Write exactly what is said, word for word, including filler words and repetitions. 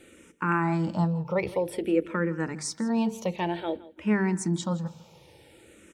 I am grateful to be a part of that experience to kind of help parents and children